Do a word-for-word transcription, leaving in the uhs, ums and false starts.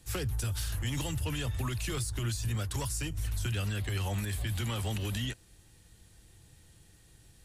Fête. Une grande première pour le kiosque Le Cinéma Toircé. Ce dernier accueillera en effet demain vendredi